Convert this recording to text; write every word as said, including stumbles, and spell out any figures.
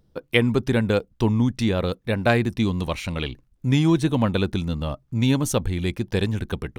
എൺപത്തിരണ്ട് തൊണ്ണൂറ്റിയാറ് രണ്ടായിരത്തിയൊന്ന് വർഷങ്ങളിൽ നിയോജകമണ്ഡലത്തിൽ നിന്ന് നിയമസഭയിലേക്ക് തെരഞ്ഞെടുക്കപ്പെട്ടു